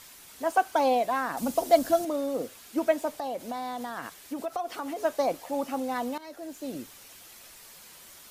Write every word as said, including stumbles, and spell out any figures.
แล้วสเตจอ่ะมันต้องเป็นเครื่องมืออยู่เป็นสเตจแมนอ่ะอยู่ก็ต้องทำให้สเตจครูทำงานง่ายขึ้นสิ